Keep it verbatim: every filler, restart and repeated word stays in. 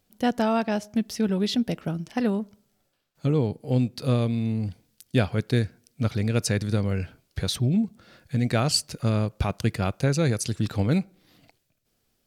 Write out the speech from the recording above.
Der Dauergast mit psychologischem Background. Hallo. Hallo und ähm, ja, heute nach längerer Zeit wieder mal per Zoom einen Gast, äh, Patrick Ratheiser, herzlich willkommen.